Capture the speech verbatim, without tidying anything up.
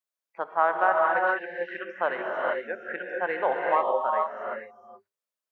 Tatarlar Kaçırım Kırım Sarayı'nı sarıyor. Kırım Sarayı'nı Osmanlı Sarayı'nı sarıyor.